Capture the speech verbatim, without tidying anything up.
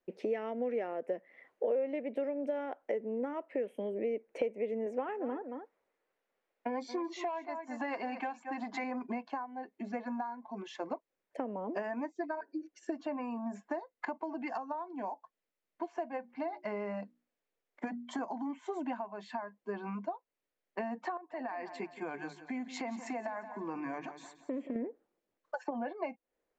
ki yağmur yağdı. O öyle bir durumda e, ne yapıyorsunuz? Bir tedbiriniz var mı? Şimdi şöyle size göstereceğim mekanlar üzerinden konuşalım. Tamam. Ee, mesela ilk seçeneğimizde kapalı bir alan yok. Bu sebeple e, kötü, olumsuz bir hava şartlarında e, tenteler çekiyoruz. Büyük şemsiyeler kullanıyoruz. Hı hı. Masaları net